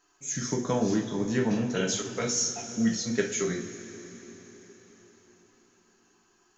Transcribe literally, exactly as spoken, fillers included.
suffocants ou étourdis remontent à la surface où ils sont capturés.